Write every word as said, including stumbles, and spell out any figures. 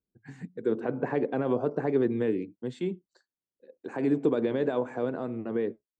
أنت بتحدد حاجة أنا باحط حاجة في دماغي ماشي، الحاجة دي بتبقى جماد أو حيوان أو نبات.